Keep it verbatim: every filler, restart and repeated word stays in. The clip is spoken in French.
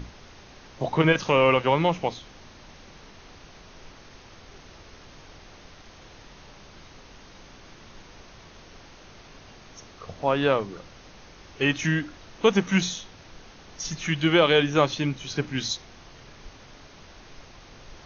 Pour connaître euh, l'environnement, je pense. Incroyable. Et tu... Toi, t'es plus... Si tu devais réaliser un film, tu serais plus...